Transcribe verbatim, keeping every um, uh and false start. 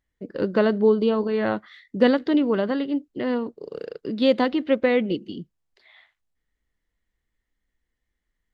गलत बोल दिया होगा, या गलत तो नहीं बोला था, लेकिन अ, ये था कि प्रिपेयर्ड नहीं थी।